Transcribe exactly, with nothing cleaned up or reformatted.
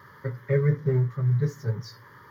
at everything from a distance.